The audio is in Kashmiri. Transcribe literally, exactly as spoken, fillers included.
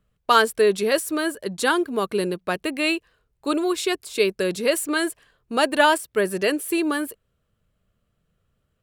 پانٛژتٲجی ہَس منٛز جنگ مۄکلٕنہٕ پتہٕ گٔیۍ کُنہٕ وُہ شتھ شیٚتٲجی ہَس منٛز مدراس پریذیڈنسی منٛز۔